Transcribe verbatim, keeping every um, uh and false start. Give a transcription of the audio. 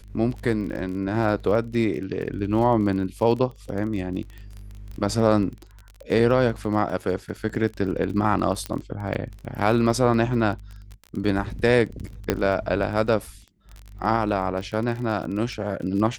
ممكن انها تؤدي ل- لنوع من الفوضى، فاهم يعني. مثلا ايه رأيك في, مع... في في فكرة ال- المعنى اصلا في الحياة؟ هل مثلا احنا بنحتاج الى الى هدف اعلى علشان احنا نشعر